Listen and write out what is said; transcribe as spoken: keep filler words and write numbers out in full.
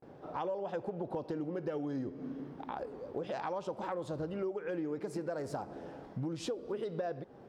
calool waxay ku bukootay lagu ma daaweeyo wixii caloosha ku xanuunsan hadii loogu celiyo way ka sii daraysaa bulsho wixii baabi